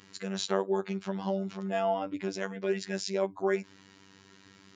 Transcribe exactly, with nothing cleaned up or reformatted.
is going to start working from home from now on because everybody's going to see how great